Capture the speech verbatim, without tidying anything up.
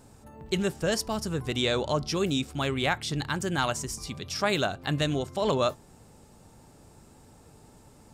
In the first part of the video, I'll join you for my reaction and analysis to the trailer, and then we'll follow up